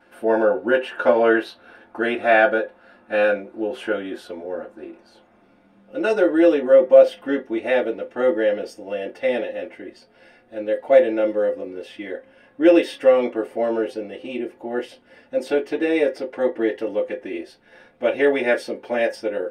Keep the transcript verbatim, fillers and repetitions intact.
former rich colors, great habit, and we'll show you some more of these. Another really robust group we have in the program is the Lantana entries, and there are quite a number of them this year. Really strong performers in the heat, of course, and so today it's appropriate to look at these. But here we have some plants that are